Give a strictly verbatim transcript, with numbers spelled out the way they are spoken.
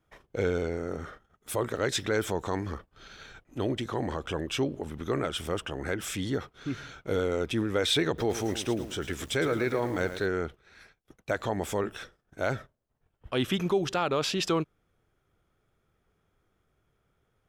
Øh, folk er rigtig glade for at komme her. Nogle de kommer her klokken to, og vi begynder altså først klokken halv fire. Hmm. Øh, de vil være sikre på at få en stol, så det fortæller lidt om, at øh, der kommer folk. Ja. Og I fik en god start også sidste onsdag.